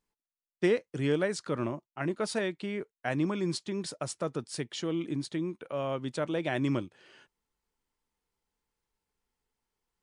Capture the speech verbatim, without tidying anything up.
ते रिअलाईज करणं आणि कसं आहे, की ॲनिमल इन्स्टिंक्ट्स असतातच. Sexual instinct which are like animal.